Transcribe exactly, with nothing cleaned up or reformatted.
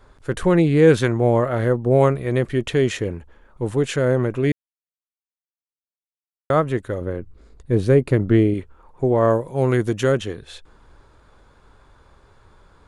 For twenty years and more I have borne an imputation, of which I am at least the object of it, as they can be who are only the judges.